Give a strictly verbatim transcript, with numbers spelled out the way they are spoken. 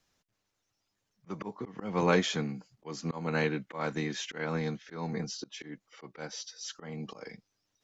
The Book of Revelation was nominated by the Australian Film Institute for Best Screenplay.